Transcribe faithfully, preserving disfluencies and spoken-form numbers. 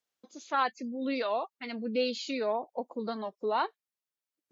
altı saati buluyor. Hani bu değişiyor okuldan okula.